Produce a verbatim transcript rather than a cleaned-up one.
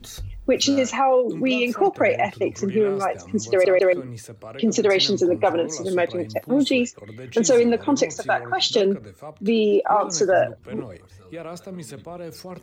which is how we incorporate ethics and human rights considering considerations in the governance of emerging technologies. And so in the context of that question, the answer that